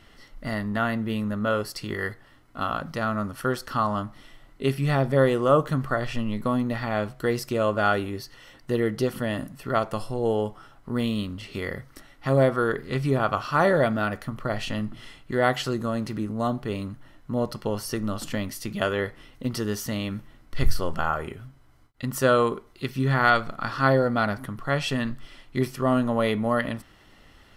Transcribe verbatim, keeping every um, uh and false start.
and nine being the most here uh, down on the first column. If you have very low compression, you're going to have grayscale values that are different throughout the whole range here. However, if you have a higher amount of compression, you're actually going to be lumping multiple signal strengths together into the same pixel value. And so if you have a higher amount of compression, you're throwing away more information.